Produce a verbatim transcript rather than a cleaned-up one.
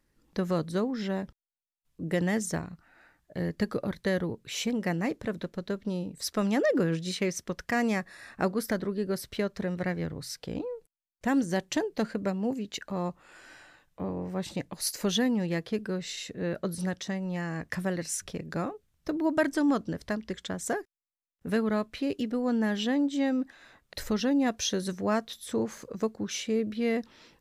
dowodzą, że geneza tego orderu sięga najprawdopodobniej wspomnianego już dzisiaj spotkania Augusta drugiego z Piotrem w Rawie Ruskiej. Tam zaczęto chyba mówić o, o właśnie o stworzeniu jakiegoś odznaczenia kawalerskiego. To było bardzo modne w tamtych czasach w Europie i było narzędziem tworzenia przez władców wokół siebie